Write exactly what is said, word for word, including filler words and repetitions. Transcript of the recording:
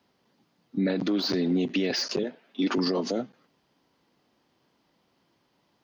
Meduzy niebieskie i różowe